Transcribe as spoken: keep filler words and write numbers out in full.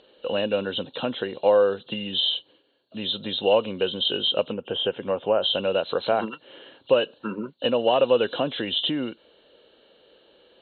landowners in the country are these these these logging businesses up in the Pacific Northwest. I know that for a fact. Mm-hmm. But mm-hmm. in a lot of other countries too,